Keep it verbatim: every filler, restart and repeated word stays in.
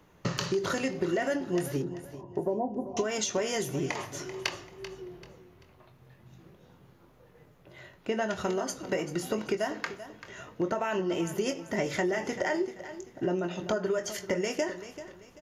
يتخلط باللبن والزيت، وبنزل شويه شويه زيت كده. انا خلصت، بقت بالسمك ده. وطبعا الزيت هيخليها تتقل لما نحطها دلوقتي في التلاجة